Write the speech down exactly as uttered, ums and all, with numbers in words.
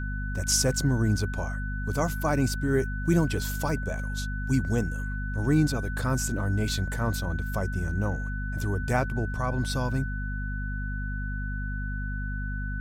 that sets Marines apart. With our fighting spirit, we don't just fight battles, we win them. Marines are the constant our nation counts on to fight the unknown. And through adaptable problem solving,